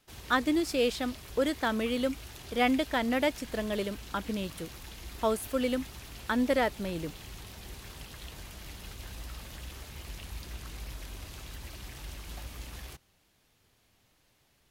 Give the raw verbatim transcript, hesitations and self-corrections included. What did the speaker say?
അതിനുശേഷം ഒരു തമിഴിലും രണ്ട് കന്നഡ ചിത്രങ്ങളിലും അഭിനയിച്ചു, ഹൗസ്ഫുള്ളിലും അന്തരാത്മയിലും.